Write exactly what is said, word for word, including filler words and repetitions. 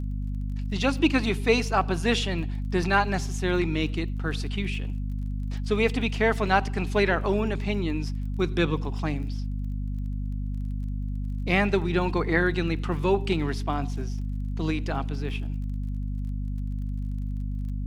Just because you face opposition does not necessarily make it persecution. So we have to be careful not to conflate our own opinions with biblical claims. And that we don't go arrogantly provoking responses to lead to opposition.